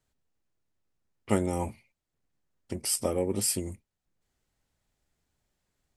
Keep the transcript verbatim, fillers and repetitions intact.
Pois não, tem que se dar ao bracinho.